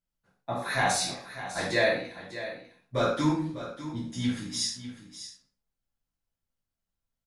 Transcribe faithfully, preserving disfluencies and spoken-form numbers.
Abjasia, Ayaria, Batumi y Tiflis.